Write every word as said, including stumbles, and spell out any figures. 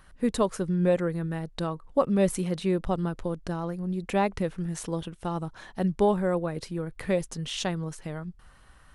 Who talks of murdering a mad dog? What mercy had you upon my poor darling when you dragged her from her slaughtered father and bore her away to your accursed and shameless harem?